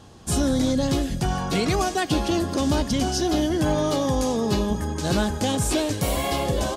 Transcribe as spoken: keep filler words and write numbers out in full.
Sunyina, nini wata kiki koma chichimiro, na makase.